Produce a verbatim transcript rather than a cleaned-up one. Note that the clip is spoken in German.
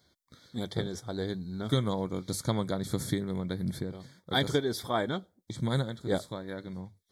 Ja, Tennishalle hinten, ne? Genau, das kann man gar nicht verfehlen, wenn man da hinfährt. Ja. Eintritt das, ist frei, ne? Ich meine, Eintritt ja. ist frei, ja, genau.